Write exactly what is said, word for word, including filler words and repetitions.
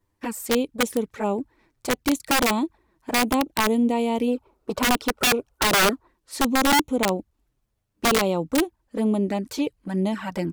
माखासे बोसोरफ्राव छत्तीसगढ़आ रादाब आरोंदायारि बिथांखिफोर आरो सुबुरुनफोराव बेलायावबो रोंमोन्दांथि मोननो हादों।